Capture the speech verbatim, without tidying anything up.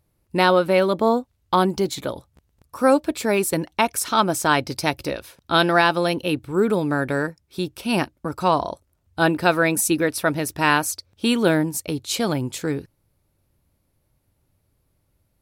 Now available on digital. Crowe portrays an ex-homicide detective unraveling a brutal murder he can't recall. Uncovering secrets from his past, he learns a chilling truth.